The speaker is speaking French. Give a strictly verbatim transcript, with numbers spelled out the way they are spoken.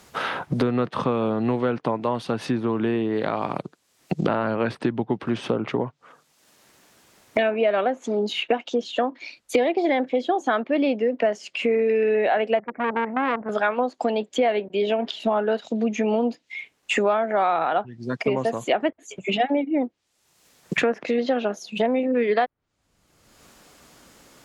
de notre euh, nouvelle tendance à s'isoler et à, à rester beaucoup plus seul, tu vois? Ah oui, alors là, c'est une super question. C'est vrai que j'ai l'impression, c'est un peu les deux parce que avec la technologie, on peut vraiment se connecter avec des gens qui sont à l'autre bout du monde, tu vois, genre, alors que Exactement ça, ça. c'est, en fait, c'est du jamais vu. Tu vois ce que je veux dire? Genre, c'est du jamais vu. Là,